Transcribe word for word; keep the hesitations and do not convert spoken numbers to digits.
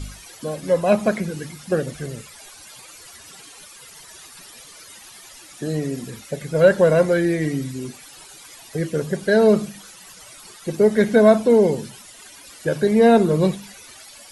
No, nomás para que se le quite la grabación, güey. Sí, para que se vaya cuadrando ahí. Oye, pero qué pedo. Qué pedo que este vato ya tenía los dos